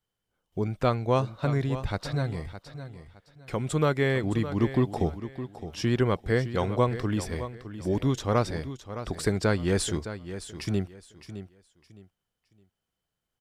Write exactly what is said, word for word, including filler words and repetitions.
온 땅과 하늘이 다 찬양해. 겸손하게 우리 무릎 꿇고 주 이름 앞에 영광 돌리세. 모두 절하세. 독생자 예수 주님.